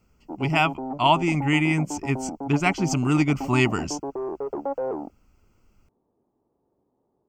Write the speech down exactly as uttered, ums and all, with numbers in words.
We have all the ingredients. It's there's actually some really good flavors.